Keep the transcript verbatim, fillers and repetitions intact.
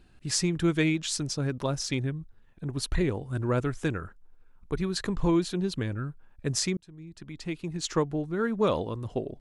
He seemed to have aged since I had last seen him, and was pale and rather thinner, but he was composed in his manner, and seemed to me to be taking his trouble very well on the whole.